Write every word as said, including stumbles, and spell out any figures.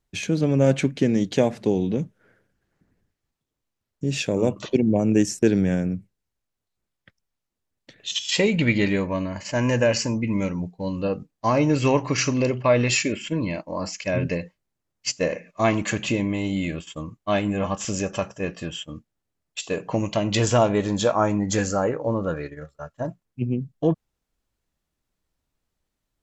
Şu zaman daha çok yeni iki hafta oldu. İnşallah Anladım. bulurum, ben de isterim yani. Şey gibi geliyor bana. Sen ne dersin bilmiyorum bu konuda. Aynı zor koşulları paylaşıyorsun ya o askerde. İşte aynı kötü yemeği yiyorsun. Aynı rahatsız yatakta yatıyorsun. İşte komutan ceza verince aynı cezayı ona da veriyor zaten. Hı hı. O